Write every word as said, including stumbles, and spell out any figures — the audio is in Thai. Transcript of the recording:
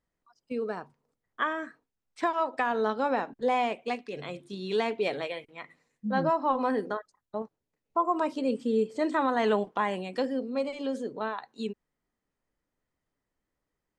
ฟิลแบบอ่ะชอบกันแล้วก็แบบแลกแลกเปลี่ยนไอจีแลกเปลี่ยนอะไรกันอย่างเงี้ยแล้วก็พอมาถึงตอนเช้าพ่อก็มาคิดอีกทีฉันทำอะไรลงไปอย่างเงี้ยก็คือไม่ได้รู้สึกว่าอิน